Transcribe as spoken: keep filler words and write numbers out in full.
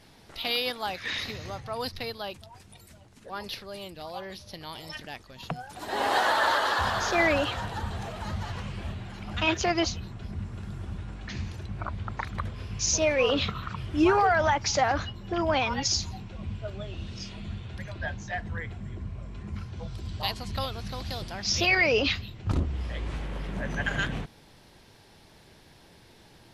pay like, bro was paid like one trillion dollars to not answer that question. Siri, answer this. Siri, you or Alexa, who wins? Guys, let's go. Let's go kill Darth Vader. Siri.